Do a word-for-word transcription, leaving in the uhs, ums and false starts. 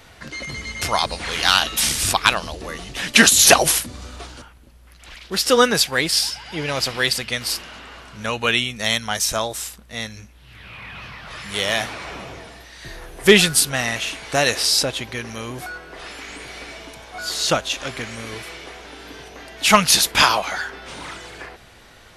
Probably. I, I don't know where you... Yourself! We're still in this race, even though it's a race against nobody and myself, and... Yeah. Vision Smash. That is such a good move. Such a good move. Trunks' power.